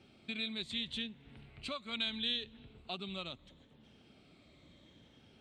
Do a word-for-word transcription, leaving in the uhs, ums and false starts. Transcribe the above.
Dirilmesi için çok önemli adımlar attık.